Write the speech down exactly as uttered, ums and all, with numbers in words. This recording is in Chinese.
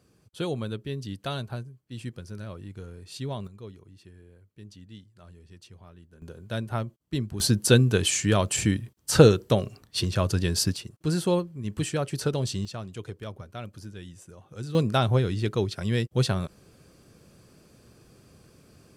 所以我们的编辑当然他必须本身他有一个希望能够有一些编辑力，然后有一些企划力等等，但他并不是真的需要去策动行销这件事情。不是说你不需要去策动行销你就可以不要管，当然不是这意思哦，而是说你当然会有一些构想，因为我想